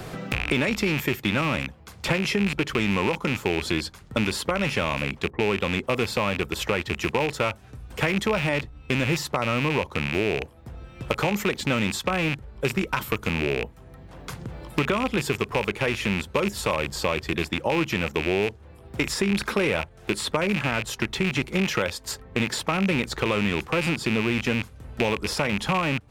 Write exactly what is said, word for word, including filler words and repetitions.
In eighteen fifty-nine, tensions between Moroccan forces and the Spanish army deployed on the other side of the Strait of Gibraltar came to a head in the Hispano-Moroccan War, a conflict known in Spain as the African War. Regardless of the provocations both sides cited as the origin of the war, it seems clear that Spain had strategic interests in expanding its colonial presence in the region, while at the same time